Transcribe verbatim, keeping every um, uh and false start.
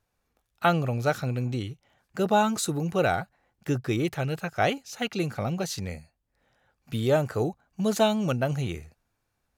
आं रंजाखांदों दि गोबां सुबुंफोरा गोग्गोयै थानो थाखाय साइक्लिं खालामगासिनो। बियो आंखौ मोजां मोनदांहोयो।